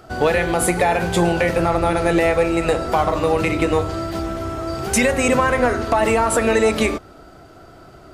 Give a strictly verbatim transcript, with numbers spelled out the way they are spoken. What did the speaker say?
ഒരു M S സിക്കാരൻ ചൂണ്ടയിട്ട് നടന്നവനെന്ന ലേബലിൽ നിന്ന് പടർന്നുകൊണ്ടിരിക്കുന്നു. ചില തീരുമാനങ്ങൾ പരിഹാസങ്ങളിലേക്ക്